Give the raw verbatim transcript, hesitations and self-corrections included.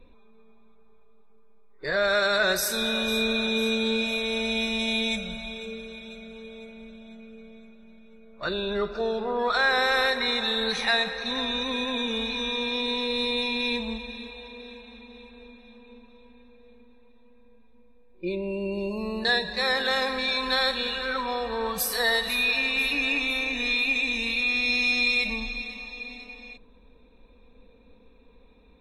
ياسين والقرآن الحكيم إنك لمن المرسلين